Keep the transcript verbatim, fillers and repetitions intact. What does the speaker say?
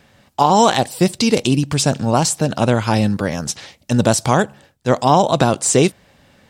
All at fifty to eighty percent less than other high-end brands. And the best part? They're all about safe,